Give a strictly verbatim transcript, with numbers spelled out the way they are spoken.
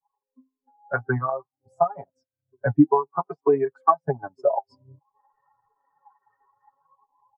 as they are science, and people are purposely expressing themselves.